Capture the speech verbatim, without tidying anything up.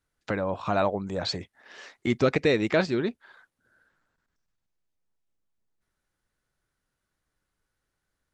pero ojalá algún día sí. ¿Y tú a qué te dedicas, Yuri?